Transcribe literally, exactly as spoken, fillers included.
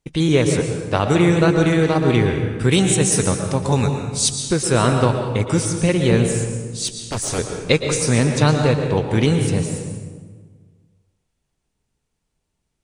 ピーエス ダブリューダブリューダブリュー プリンセス ドットコム シップス エクスペリエンス シップス X エンチャンテッドプリンセス